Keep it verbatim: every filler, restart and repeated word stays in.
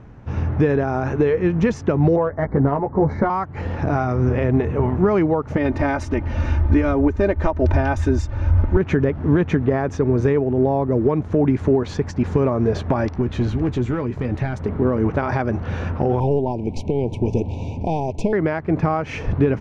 that uh, they're just a more economical shock, uh, and it really worked fantastic. The, uh, within a couple passes, Richard Richard Gadsden was able to log a one forty-four sixty foot on this bike, which is which is really fantastic, really, without having a whole lot of experience with it. Uh, Terry McIntosh did a